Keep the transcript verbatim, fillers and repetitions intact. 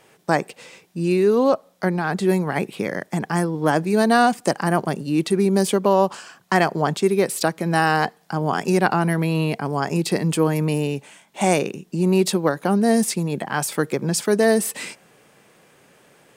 Like, you are not doing right here. And I love you enough that I don't want you to be miserable. I don't want you to get stuck in that. I want you to honor me. I want you to enjoy me. Hey, you need to work on this. You need to ask forgiveness for this.